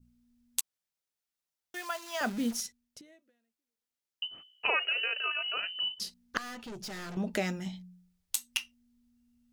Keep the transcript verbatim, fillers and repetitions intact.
Nyig ma nyie abic tye a ki icaro mukene.